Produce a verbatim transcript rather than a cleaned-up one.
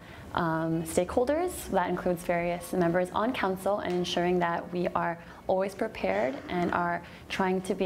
um, stakeholders. That includes various members on council, and ensuring that we are always prepared and are trying to be